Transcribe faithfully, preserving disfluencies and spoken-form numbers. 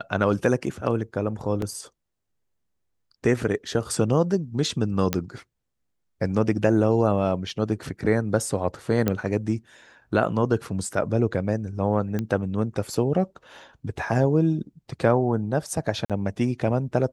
انا قلت لك ايه في اول الكلام خالص؟ تفرق شخص ناضج مش من ناضج. الناضج ده اللي هو مش ناضج فكريا بس وعاطفيا والحاجات دي، لا ناضج في مستقبله كمان، اللي هو ان انت من وانت في صغرك بتحاول تكون نفسك عشان لما تيجي كمان تلات